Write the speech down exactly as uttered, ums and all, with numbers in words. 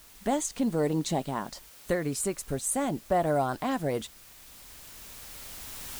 Best converting checkout. thirty-six percent better on average.